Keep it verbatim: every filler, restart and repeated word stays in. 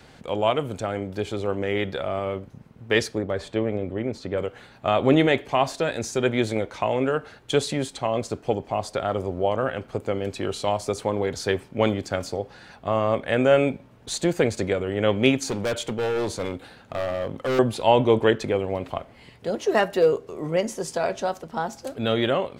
A lot of Italian dishes are made uh, basically by stewing ingredients together. Uh, when you make pasta, instead of using a colander, just use tongs to pull the pasta out of the water and put them into your sauce. That's one way to save one utensil. Um, and then stew things together. You know, meats and vegetables and uh, herbs all go great together in one pot. Don't you have to rinse the starch off the pasta? No, you don't.